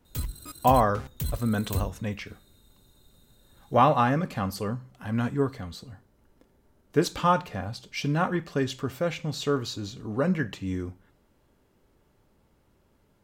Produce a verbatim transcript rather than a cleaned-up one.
are of a mental health nature. While I am a counselor, I am not your counselor. This podcast should not replace professional services rendered to you